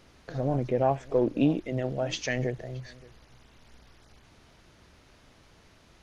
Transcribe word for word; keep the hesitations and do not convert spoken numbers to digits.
Cause I want to get off, go eat, and then watch Stranger Things.